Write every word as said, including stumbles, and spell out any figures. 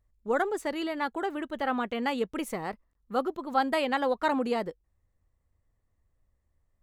உடம்பு சரியில்லைனா கூட விடுப்பு தர மாட்டேன்னா எப்படி சார்? வகுப்புக்கு வந்தா என்னால உட்கார முடியாது.